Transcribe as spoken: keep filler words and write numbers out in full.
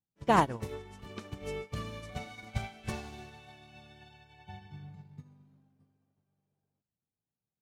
Caro.